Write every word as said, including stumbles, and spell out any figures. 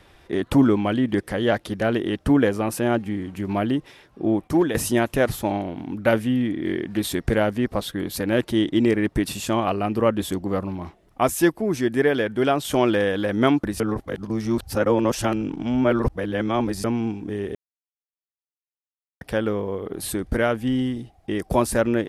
et tout le Mali, de Kaya à Kidal, et tous les enseignants du, du Mali, où tous les signataires sont d'avis de ce préavis parce que ce n'est qu'une répétition à l'endroit de ce gouvernement. À ce coup, je dirais les doléances sont les, les mêmes. Ce préavis concerne